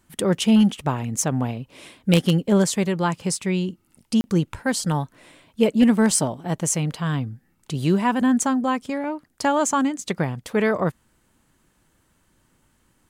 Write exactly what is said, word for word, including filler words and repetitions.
or changed by in some way, making illustrated Black history deeply personal, yet universal at the same time. Do you have an unsung Black hero? Tell us on Instagram, Twitter, or